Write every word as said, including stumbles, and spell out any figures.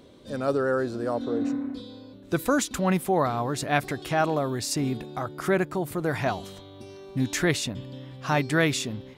in other areas of the operation. The first twenty-four hours after cattle are received are critical for their health. Nutrition, hydration,